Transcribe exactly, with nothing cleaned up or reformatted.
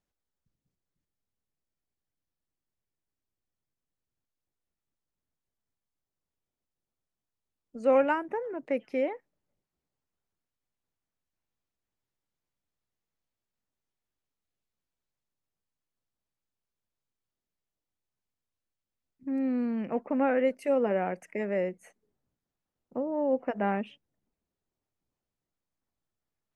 Zorlandın mı peki? Hmm, okuma öğretiyorlar artık, evet. Oo, o kadar.